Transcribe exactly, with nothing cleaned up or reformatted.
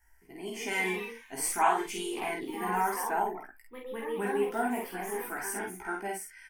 divination, astrology, and even our spell work. When we burn a candle for a certain purpose,